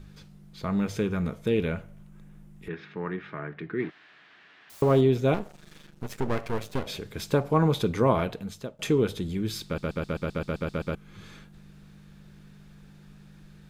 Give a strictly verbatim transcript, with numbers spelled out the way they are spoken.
So I'm going to say then that theta is forty-five degrees. How do I use that? Let's go back to our steps here, because step one was to draw it, and step two was to use spec.